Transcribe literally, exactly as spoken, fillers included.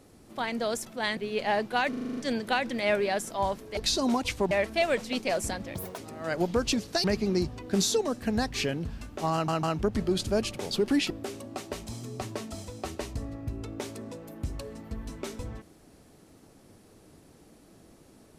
Find those plenty uh, garden garden areas of Thanks so much for their favorite retail centers. All right, well, Burcu, thanks for making the consumer connection on, on, on Burpee Boost vegetables. We appreciate it.